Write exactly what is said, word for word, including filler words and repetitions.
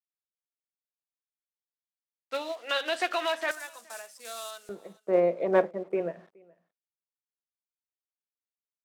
Tú, no, no sé cómo hacer una comparación este, en Argentina.